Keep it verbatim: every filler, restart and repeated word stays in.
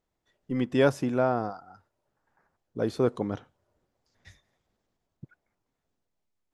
Y mi tía sí la, la hizo de comer.